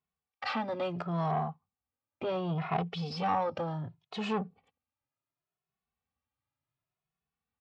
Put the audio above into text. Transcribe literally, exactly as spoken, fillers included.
看的那个电影还比较的，就是